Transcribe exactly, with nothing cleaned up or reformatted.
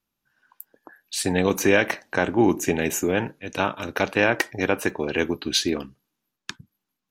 Zinegotziak kargu utzi nahi zuen eta alkateak geratzeko erregutu zion.